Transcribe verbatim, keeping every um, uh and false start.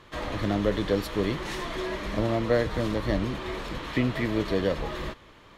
এখানে আমরা ডিটেলস করি এবং আমরা এখন দেখেন প্রিন্ট প্রিভিউতে যাব।